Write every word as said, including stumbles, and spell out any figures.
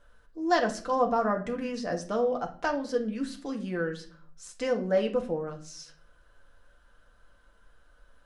Let us go about our duties as though a thousand useful years still lay before us.